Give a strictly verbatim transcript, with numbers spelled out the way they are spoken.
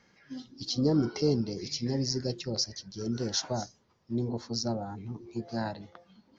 ikinyamitende: ikinyabiziga cyose kigendeshwa n'ingufu z'abantu nk'igare